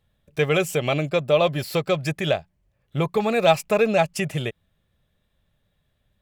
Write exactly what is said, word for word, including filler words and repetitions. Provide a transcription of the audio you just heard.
ଯେତେବେଳେ ସେମାନଙ୍କ ଦଳ ବିଶ୍ୱକପ୍ ଜିତିଲା, ଲୋକମାନେ ରାସ୍ତାରେ ନାଚିଥିଲେ।